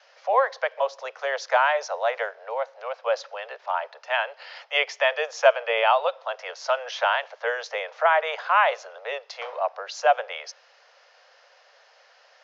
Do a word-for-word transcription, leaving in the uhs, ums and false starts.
four, expect mostly clear skies, a lighter north-northwest wind at five to ten. The extended seven-day outlook, plenty of sunshine for Thursday and Friday, highs in the mid to upper seventies.